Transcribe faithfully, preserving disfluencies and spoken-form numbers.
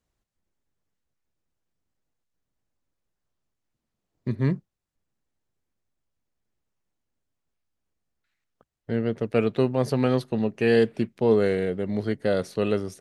Ujú. Sí, Beto, pero tú más o menos como qué tipo de, de música sueles